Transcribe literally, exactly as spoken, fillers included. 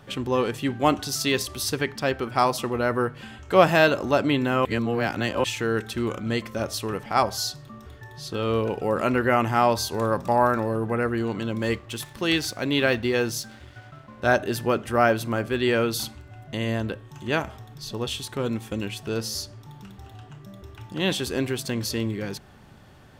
below. If you want to see a specific type of house or whatever, go ahead, let me know, and we'll be sure to make that sort of house. So, or underground house, or a barn, or whatever you want me to make. Just please, I need ideas. That is what drives my videos. And yeah, so let's just go ahead and finish this. Yeah, it's just interesting seeing you guys.